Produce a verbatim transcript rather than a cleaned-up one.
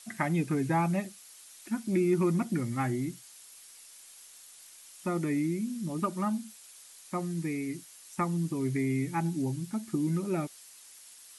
khá nhiều thời gian đấy, chắc đi hơn mất nửa ngày ấy. Sau đấy nó rộng lắm, xong về xong rồi về ăn uống các thứ nữa là